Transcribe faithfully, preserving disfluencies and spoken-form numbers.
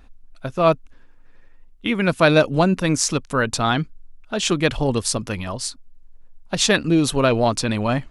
I thought, even if I let one thing slip for a time, I shall get hold of something else. I shan't lose what I want anyway.